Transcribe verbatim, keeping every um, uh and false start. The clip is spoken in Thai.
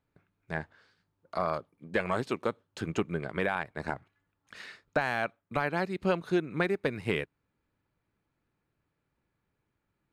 นะเอ่ออย่างน้อยที่สุดก็ถึงจุดหนึ่งอ่ะไม่ได้นะครับแต่รายได้ที่เพิ่มขึ้นไม่ได้เป็นเหตุ